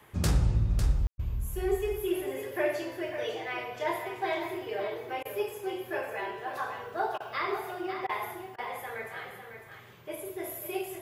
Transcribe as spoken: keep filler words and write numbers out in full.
Swimsuit season is approaching quickly, and I have just the plan for you. My six-week program will help you look and feel your best by the summertime. This is the sixth